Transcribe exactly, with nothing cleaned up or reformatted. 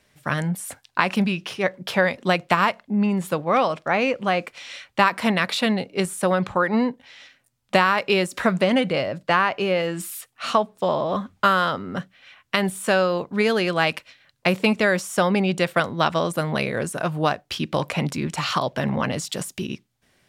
friends. I can be caring, like that means the world, right? Like that connection is so important. That is preventative. That is helpful. Um, and so really like, I think there are so many different levels and layers of what people can do to help. And one is just be